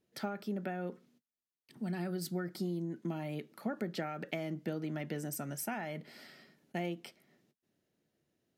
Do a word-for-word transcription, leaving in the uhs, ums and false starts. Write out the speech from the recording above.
talking about when I was working my corporate job and building my business on the side, like